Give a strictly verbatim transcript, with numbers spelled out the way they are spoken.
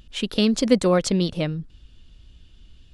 She came to the door to meet him.